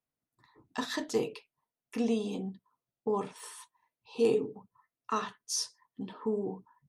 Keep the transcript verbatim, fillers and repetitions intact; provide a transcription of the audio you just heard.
Ychydig, glin, wrth, hyw, at, nhw,